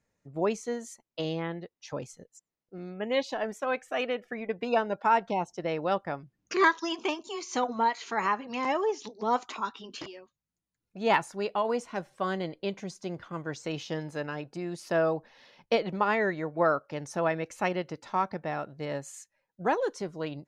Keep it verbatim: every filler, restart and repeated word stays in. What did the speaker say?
voices and choices. Manisha, I'm so excited for you to be on the podcast today. Welcome. Kathleen, thank you so much for having me. I always love talking to you. Yes, we always have fun and interesting conversations, and I do so admire your work. And so I'm excited to talk about this relatively